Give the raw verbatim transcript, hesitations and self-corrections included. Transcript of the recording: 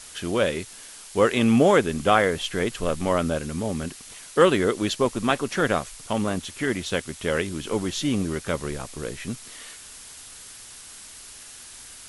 Shuwei, were in more than dire straits. We'll have more on that in a moment. Earlier, we spoke with Michael Chertoff, Homeland Security Secretary, who is overseeing the recovery operation.